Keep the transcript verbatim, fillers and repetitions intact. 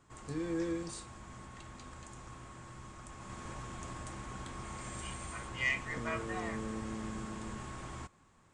This. I'd be angry about that.